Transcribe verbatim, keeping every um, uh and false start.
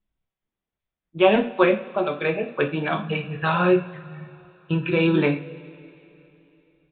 Ya después, cuando creces, pues sí, ¿no? Que dices, ay, increíble.